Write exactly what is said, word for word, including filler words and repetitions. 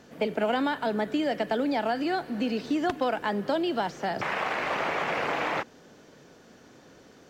El programa Al Matí de Catalunya Radio, dirigido por Antoni Bassas.